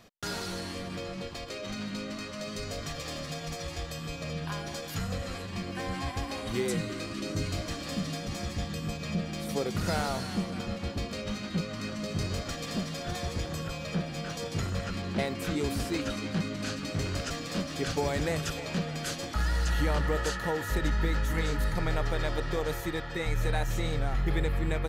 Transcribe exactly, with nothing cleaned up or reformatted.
Yeah. It's for the crown. N T O C. Your boy Nick. Young brother, Cold City, big dreams. Coming up, I never thought I'd see the things that I seen. Even if you never